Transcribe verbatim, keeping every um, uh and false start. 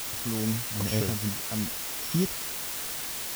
geflogen. Meine Ach, Eltern sind am